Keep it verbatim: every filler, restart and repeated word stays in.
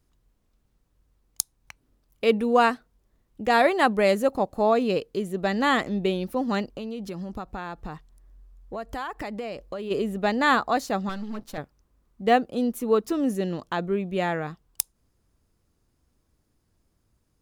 Eduwa, gare na borɔdze kɔkɔɔ yɛ edziban a mbenyimfo hɔn enyi gye ho papaapa. Wɔtaa ka dɛ ɔyɛ edziban a ɔhyɛ hɔn ho kyɛr, dɛm ntsi wotum dzi no aber biara.